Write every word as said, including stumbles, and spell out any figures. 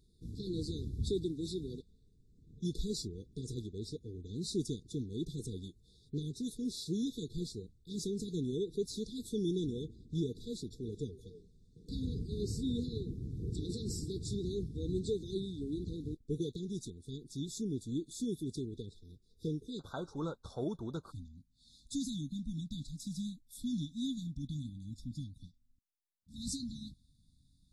看着像这顿不是我的。一开始大家以为是偶然事件，就没太在意，哪知从十一号开始，阿祥家的牛和其他村民的牛也开始出了状况。到呃十一号早上死的鸡头，我们就怀疑有人投毒。不过当地警方及畜牧局迅速介入调查，很快排除了投毒的可能。就在有关部门调查期间，村里依然不断有牛出状况。发现的